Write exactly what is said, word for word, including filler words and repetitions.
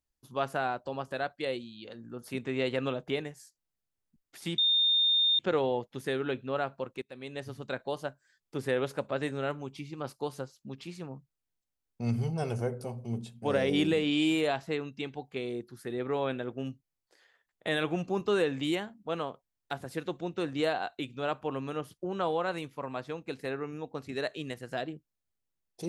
pues vas a tomas terapia y el siguiente día ya no la tienes. Sí, pero tu cerebro lo ignora porque también eso es otra cosa. Tu cerebro es capaz de ignorar muchísimas cosas, muchísimo. Ujú, en efecto, mucho. Por ahí Eh, leí hace un tiempo que tu cerebro en algún, en algún punto del día, bueno, hasta cierto punto del día ignora por lo menos una hora de información que el cerebro mismo considera innecesario. sí,